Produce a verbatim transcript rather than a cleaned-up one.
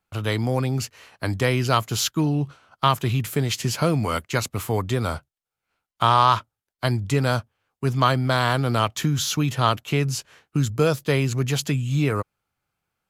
Saturday mornings and days after school, after he'd finished his homework just before dinner. Ah, and dinner with my man and our two sweetheart kids, whose birthdays were just a year